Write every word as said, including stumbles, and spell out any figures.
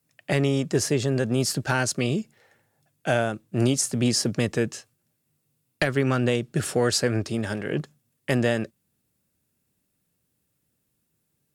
any decision that needs to pass me uh, needs to be submitted every Monday before seventeen hundred. And then